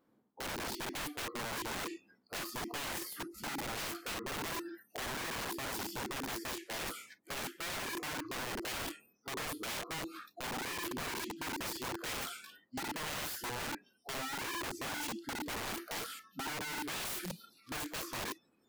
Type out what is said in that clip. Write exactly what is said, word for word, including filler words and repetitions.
participa frequentemente, assim como as atividades de carbono, também participam desses casos, responde complementar pelos dados com menos de trinta e cinco casos e pela ação com menos de trinta e nove casos no universo dos pacientes.